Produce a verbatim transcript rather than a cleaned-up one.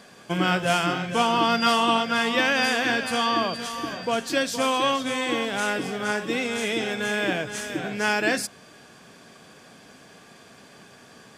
اومدم با نامه تو با چه شوقی از مدینه نرس